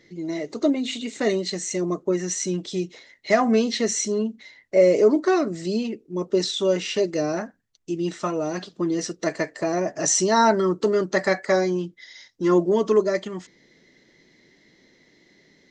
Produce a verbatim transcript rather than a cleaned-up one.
Né, totalmente diferente, assim, é uma coisa assim que realmente assim, é, eu nunca vi uma pessoa chegar e me falar que conhece o tacacá, assim, ah, não, eu tomei um tacacá em, em algum outro lugar que não